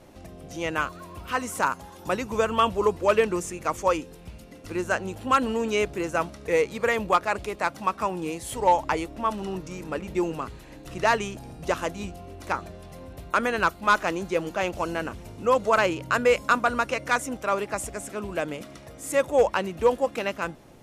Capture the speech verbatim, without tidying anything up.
diena halisa Mali gouvernement bolo bolen do si ka foyi président ni kuma nunu nye président eh, Ibrahim Boubacar Keita kuma kaunye suro aye kuma munundi Mali deuma kidali jahadi kan amena na kuma kan nje muka en konnana no borai ambe ambalma ke Kasim Traoré ka seka seka lulame seko ani donko kene kan